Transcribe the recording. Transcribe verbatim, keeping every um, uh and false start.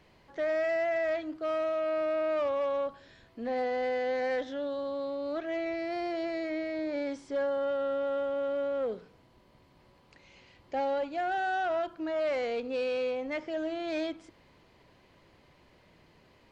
Не журися, та як мені не хилить